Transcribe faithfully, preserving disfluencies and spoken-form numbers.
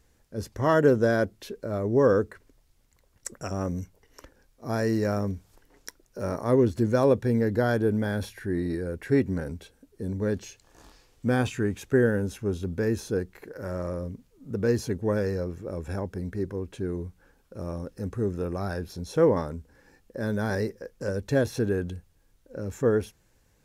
as part of that uh, work, um, I, um, uh, I was developing a guided mastery uh, treatment in which mastery experience was the basic, uh, the basic way of, of helping people to uh, improve their lives and so on. And I uh, tested it uh, first